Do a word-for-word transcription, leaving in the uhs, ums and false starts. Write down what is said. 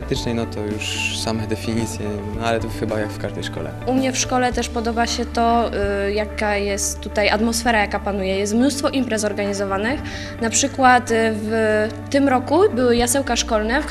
Praktycznej no to już same definicje, no ale to chyba jak w każdej szkole. U mnie w szkole też podoba się to, y, jaka jest tutaj atmosfera, jaka panuje. Jest mnóstwo imprez organizowanych. Na przykład w tym roku były jasełka szkolne,